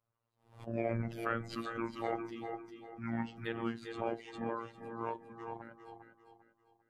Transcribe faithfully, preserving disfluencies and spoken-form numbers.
Along with Francisco Totti, he was Italy's top scorer throughout the tournament.